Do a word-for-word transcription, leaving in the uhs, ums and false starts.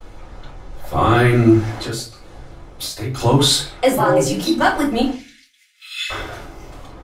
Fine, just stay close. As long as you keep up with me.